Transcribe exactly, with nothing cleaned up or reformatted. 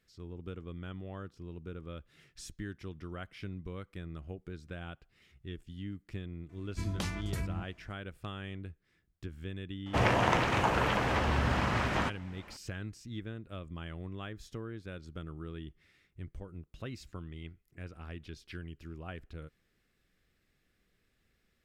It's a little bit of a memoir. It's a little bit of a spiritual direction book. And the hope is that if you can listen to me as I try to find divinity, try to make sense even of my own life stories, that has been a really important place for me as I just journey through life to